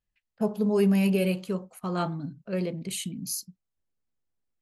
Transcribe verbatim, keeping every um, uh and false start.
Topluma uymaya gerek yok falan mı? Öyle mi düşünüyorsun?